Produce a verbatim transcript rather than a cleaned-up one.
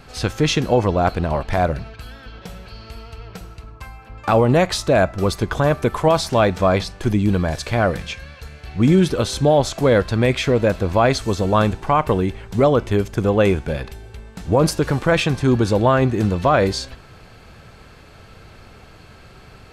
sufficient overlap in our pattern. Our next step was to clamp the cross-slide vise to the Unimat's carriage. We used a small square to make sure that the vise was aligned properly relative to the lathe bed. Once the compression tube is aligned in the vise,